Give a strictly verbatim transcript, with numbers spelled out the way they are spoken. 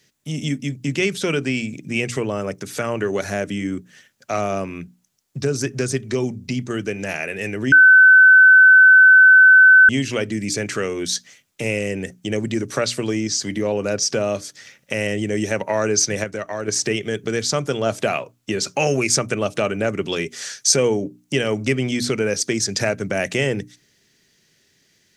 you you you gave sort of the the intro line, like the founder, what have you. Um, does it does it go deeper than that? And and the re- usually I do these intros. And, you know, we do the press release, we do all of that stuff. And, you know, you have artists and they have their artist statement, but there's something left out. There's always something left out inevitably. So, you know, giving you sort of that space and tapping back in,